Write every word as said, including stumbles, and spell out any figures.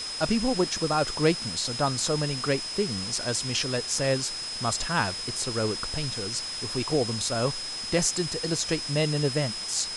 A people which without greatness have done so many great things, as Michelet says, must have its heroic painters, if we call them so, destined to illustrate men and events,